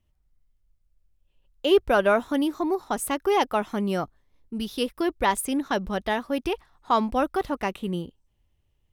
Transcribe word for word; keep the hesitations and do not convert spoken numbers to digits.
এই প্ৰদৰ্শনীসমূহ সঁচাকৈয়ে আকৰ্ষণীয়, বিশেষকৈ প্ৰাচীন সভ্যতাৰ সৈতে সম্পৰ্ক থকাখিনি।